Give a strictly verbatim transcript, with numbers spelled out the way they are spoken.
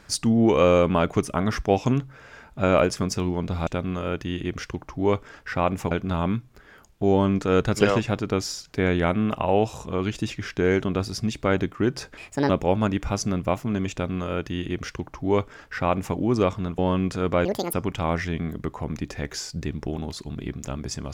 Hast du äh, mal kurz angesprochen, äh, als wir uns darüber unterhalten, äh, die eben Strukturschaden verhalten haben. Und äh, tatsächlich ja. hatte das der Jan auch äh, richtig gestellt und das ist nicht bei The Grid, sondern da braucht man die passenden Waffen, nämlich dann äh, die eben Strukturschaden verursachenden und äh, bei Sabotaging bekommen die Tags den Bonus, um eben da ein bisschen was